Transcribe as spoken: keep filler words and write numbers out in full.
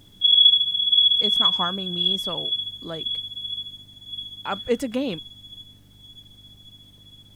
it's not harming me, so like, I, it's a game.